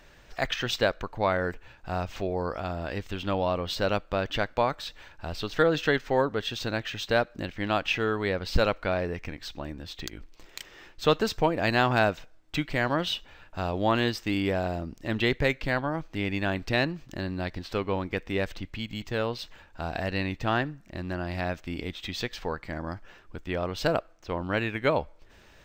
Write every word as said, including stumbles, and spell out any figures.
extra step required uh, for uh, if there's no auto setup uh, checkbox. Uh, so it's fairly straightforward, but it's just an extra step. And if you're not sure, we have a setup guide that can explain this to you. So at this point, I now have two cameras. Uh, one is the um, M J Peg camera, the eighty-nine ten, and I can still go and get the F T P details uh, at any time. And then I have the H two sixty-four camera with the auto setup. So I'm ready to go.